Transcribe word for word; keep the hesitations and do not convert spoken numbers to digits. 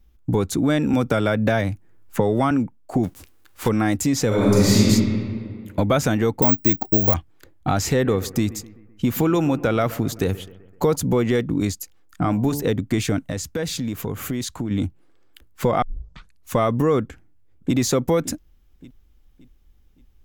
But when Murtala died for one coup for nineteen seventy-six, Obasanjo come take over as head of state. He followed Murtala footsteps, cut budget waste, and boost education, especially for free schooling. For, for abroad, it is support